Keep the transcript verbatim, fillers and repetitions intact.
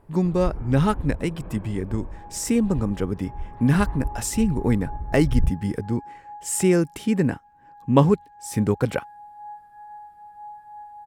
ꯒꯨꯝꯕ ꯅꯍꯥꯛꯅ ꯑꯩꯒꯤ ꯇꯤ ꯚꯤ ꯑꯗꯨ ꯁꯦꯝꯕ ꯉꯝꯗ꯭ꯔꯕꯗꯤ ꯅꯍꯥꯛꯅ ꯑꯁꯦꯡꯕ ꯑꯣꯏꯅ ꯑꯩꯒꯤ ꯇꯤ ꯚꯤ ꯑꯗꯨ ꯁꯦꯜ ꯊꯤꯗꯅ ꯃꯍꯨꯠ ꯁꯤꯟꯗꯣꯛꯀꯗ꯭ꯔꯥ?